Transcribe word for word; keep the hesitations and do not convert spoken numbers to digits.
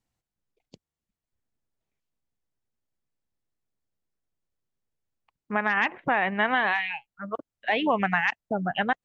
ما انا عارفه ان انا انط. ايوه، ما انا عارفه، ما انا